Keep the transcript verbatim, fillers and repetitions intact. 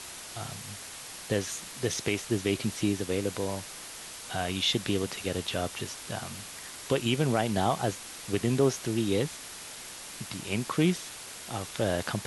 um, there's the space, there's vacancies available. Uh, you should be able to get a job. Just, um, but even right now, as within those three years, the increase of uh, companies